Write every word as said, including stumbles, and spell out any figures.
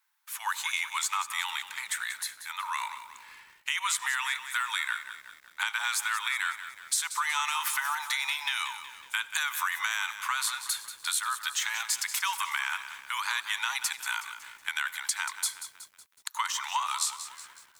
For he was not the only patriot in the room. He was merely their leader. And as their leader, Cipriano Ferrandini knew that every man present deserved a chance to kill the man who had united them in their contempt. The question was,